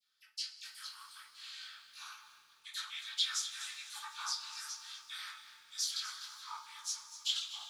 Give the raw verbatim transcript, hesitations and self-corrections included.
It could be just anything possible. This photographer called me and said, just walk